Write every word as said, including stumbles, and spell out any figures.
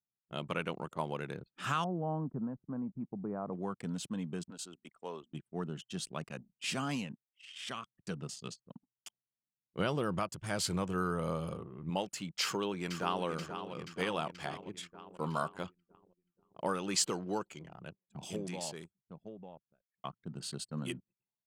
uh, but I don't recall what it is. How long can this many people be out of work and this many businesses be closed before there's just like a giant shock to the system? Well, they're about to pass another uh, multi-trillion dollar bailout package for America, or at least they're working on it to hold off, to hold off that shock to the system. And, you,